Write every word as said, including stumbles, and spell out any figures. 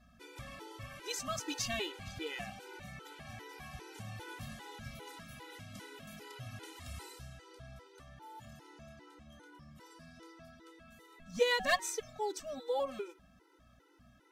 This must be changed, yeah. Yeah, that's similar to a lot of